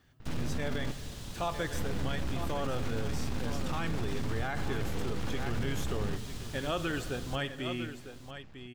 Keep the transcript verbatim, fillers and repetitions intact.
is having topics that might be thought of as, as timely and reactive to a particular news story, and others that might be